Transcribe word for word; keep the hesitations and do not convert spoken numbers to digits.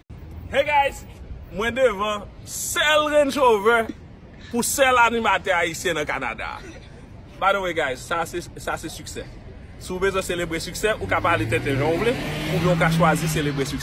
Hey guys, moi devant seul Range Rover pour seul animateur haïtien au Canada. By the way guys, ça c'est ça c'est succès. Si vous besoin célébrer succès, ou capable de tête janvier, ou bien on choisir célébrer succès.